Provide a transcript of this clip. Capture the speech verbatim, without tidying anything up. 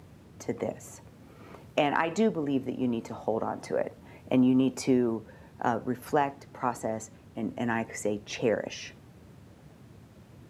to this. And I do believe that you need to hold on to it, and you need to uh, reflect, process, and, and I say cherish